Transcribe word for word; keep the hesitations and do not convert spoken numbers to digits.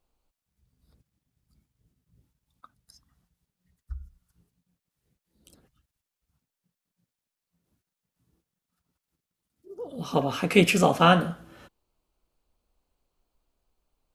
好吧，还可以吃早饭呢。